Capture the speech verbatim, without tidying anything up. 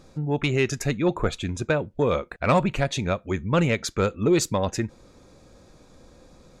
We'll be here to take your questions about work, and I'll be catching up with money expert Lewis Martin